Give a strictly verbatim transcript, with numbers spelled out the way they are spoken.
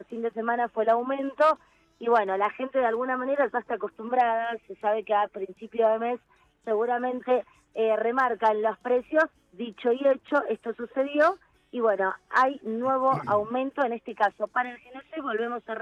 el fin de semana fue el aumento, y bueno, la gente de alguna manera ya está acostumbrada, se sabe que a principio de mes seguramente eh, remarcan los precios, dicho y hecho, esto sucedió, y bueno, hay nuevo aumento, en este caso para el G N C, volvemos a